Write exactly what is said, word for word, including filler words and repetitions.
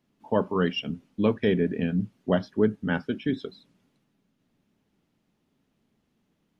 Corporation located in Westwood, Massachusetts.